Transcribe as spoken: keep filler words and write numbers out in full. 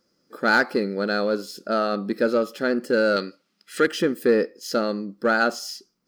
cracking when I was, uh, because I was trying to friction fit some brass